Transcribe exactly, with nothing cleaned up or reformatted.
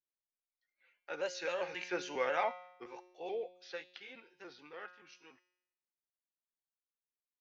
Ad as-irr ruḥ dik tazwara, beqqu sakin tazmert i usnulfu.